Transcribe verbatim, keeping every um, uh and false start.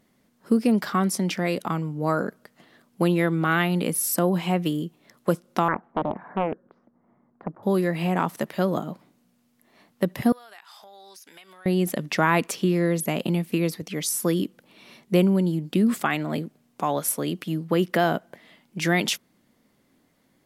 Who can concentrate on work when your mind is so heavy with thoughts that it hurts to pull your head off the pillow? The pillow that holds memories of dried tears that interferes with your sleep. Then when you do finally fall asleep, you wake up drenched.